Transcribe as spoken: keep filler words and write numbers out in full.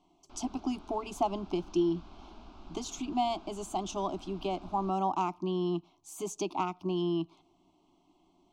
typically forty-seven fifty. This treatment is essential if you get hormonal acne, cystic acne,